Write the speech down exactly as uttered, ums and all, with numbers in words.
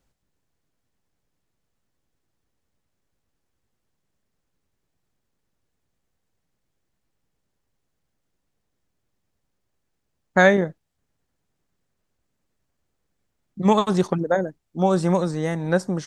ايوه، مؤذي، خلي بالك، مؤذي مؤذي يعني، الناس مش